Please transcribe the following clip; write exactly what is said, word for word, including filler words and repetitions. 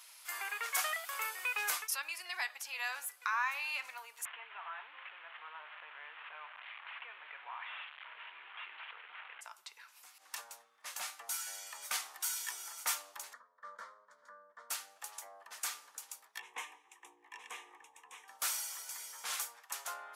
So I'm using the red potatoes. I am going to leave the skins on because that's where a lot of the flavor is, so just give them a good wash if you choose to leave the skins on too.